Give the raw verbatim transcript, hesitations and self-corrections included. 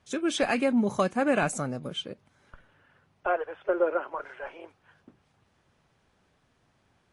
چه باشه اگر مخاطب رسانه باشه؟ بله، بسم الله الرحمن الرحیم.